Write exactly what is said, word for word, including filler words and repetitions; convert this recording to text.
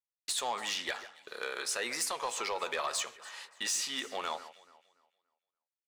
Ils sont en huit gigas. Euh, ça existe encore ce genre d'aberration. Ici, on est en